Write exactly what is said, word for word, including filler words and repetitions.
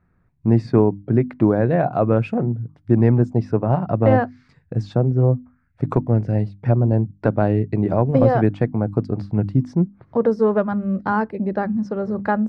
nicht so Blickduelle, aber schon. Wir nehmen das nicht so wahr, aber ja. es ist schon so, wir gucken uns eigentlich permanent dabei in die Augen, ja. außer wir checken mal kurz unsere Notizen. Oder so, wenn man arg in Gedanken ist oder so, ganz